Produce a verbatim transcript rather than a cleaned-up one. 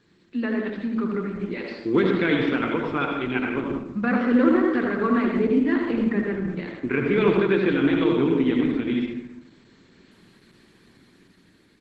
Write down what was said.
La de las cinco provincias. Huesca y Zaragoza en Aragón. Barcelona, Tarragona y Mérida en Cataluña. Reciban ustedes el anhelo de un día muy feliz